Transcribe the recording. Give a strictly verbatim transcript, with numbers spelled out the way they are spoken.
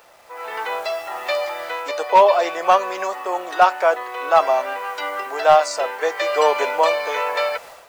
Ito po ay limang minutong lakad lamang mula sa Betigo, Belmonte